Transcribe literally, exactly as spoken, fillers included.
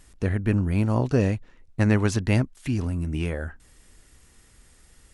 There had been rain all day, and there was a damp feeling in the air.